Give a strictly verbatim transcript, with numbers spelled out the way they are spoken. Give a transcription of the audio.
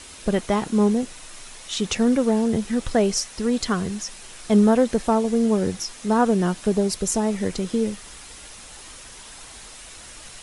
But at that moment she turned around in her place three times and muttered the following words, loud enough for those beside her to hear.